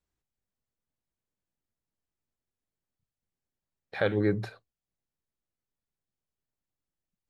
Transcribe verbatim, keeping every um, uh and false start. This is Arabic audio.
حلو جدا.